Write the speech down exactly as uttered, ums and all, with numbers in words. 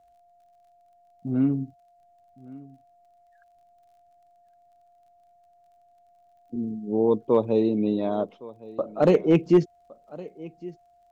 हम्म। वो तो है ही नहीं यार। प- अरे एक चीज